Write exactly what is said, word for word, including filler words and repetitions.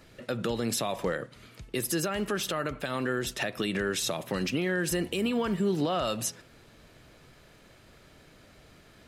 of building software. It's designed for startup founders, tech leaders, software engineers, and anyone who loves